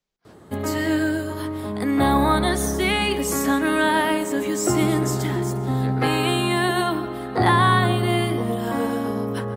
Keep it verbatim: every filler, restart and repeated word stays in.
And I wanna see the sunrise of your sins, just me and you.